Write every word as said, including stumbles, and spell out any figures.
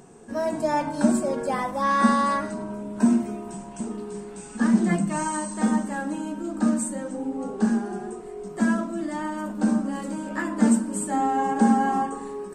menjadi sejarah. Andai kata kami gugur semua, tabulah bunga di atas pusara.